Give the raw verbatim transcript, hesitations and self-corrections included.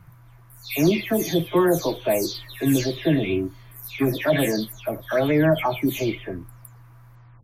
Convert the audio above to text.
Ancient historical sites in the vicinity give evidence of earlier occupation.